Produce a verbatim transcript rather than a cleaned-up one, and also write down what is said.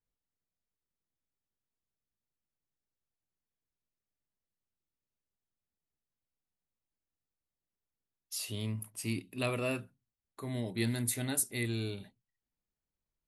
Sí, sí, la verdad, como bien mencionas, el,